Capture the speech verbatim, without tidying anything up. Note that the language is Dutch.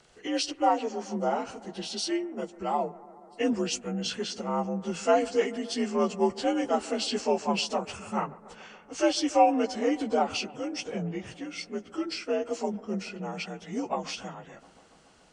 Eerste plaatje voor vandaag, dit is te zien met Blauw. In Brisbane is gisteravond de vijfde editie van het Botanica Festival van start gegaan. Een festival met hedendaagse kunst en lichtjes, met kunstwerken van kunstenaars uit heel Australië.